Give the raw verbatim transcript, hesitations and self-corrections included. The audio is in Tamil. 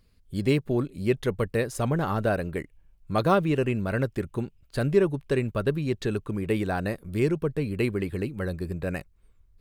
இதேபோல் இயற்றப்பட்ட சமண ஆதாரங்கள் மகாவீரரின் மரணத்திற்கும் சந்திரகுப்தரின் பதவியேற்றலுக்கும் இடையிலான வேறுபட்ட இடைவெளிகளை வழங்குகின்றன.